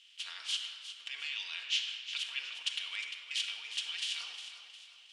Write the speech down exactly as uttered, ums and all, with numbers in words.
task, they may allege that my not going is owing to myself.